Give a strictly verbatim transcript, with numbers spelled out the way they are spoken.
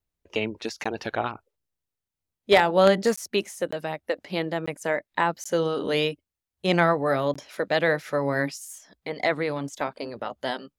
the game just kind of took off. Yeah, well, it just speaks to the fact that pandemics are absolutely in our world, for better or for worse, and everyone's talking about them.